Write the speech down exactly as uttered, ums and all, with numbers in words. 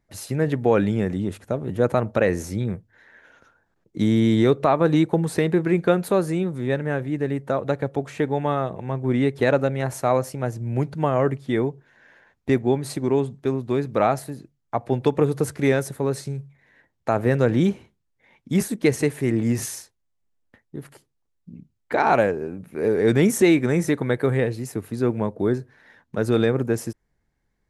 piscina de bolinha ali, acho que tava, já tá no prezinho. E eu tava ali, como sempre, brincando sozinho, vivendo minha vida ali e tal. Daqui a pouco chegou uma, uma guria que era da minha sala, assim, mas muito maior do que eu. Pegou, me segurou os- pelos dois braços, apontou para as outras crianças e falou assim: Tá vendo ali? Isso que é ser feliz. Eu fiquei, cara, eu eu nem sei, nem sei como é que eu reagi, se eu fiz alguma coisa, mas eu lembro dessa.